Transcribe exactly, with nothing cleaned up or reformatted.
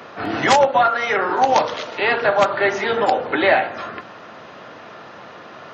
Ёбаный рот этого казино, блядь!